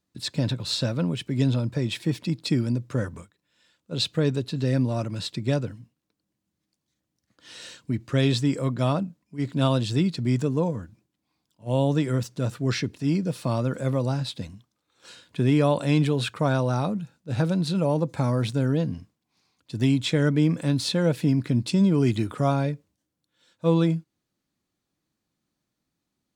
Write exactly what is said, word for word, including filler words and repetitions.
It's Canticle seven, which begins on page fifty-two in the prayer book. Let us pray the Te Deum Laudamus together. We praise thee, O God. We acknowledge thee to be the Lord. All the earth doth worship thee, the Father everlasting. To thee all angels cry aloud, the heavens and all the powers therein. To thee cherubim and seraphim continually do cry, Holy,